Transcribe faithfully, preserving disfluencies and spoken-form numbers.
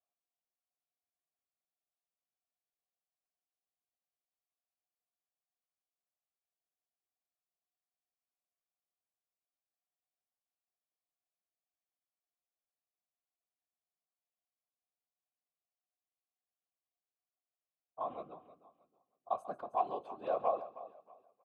Anladım. Aslında kafamda oturdu ya.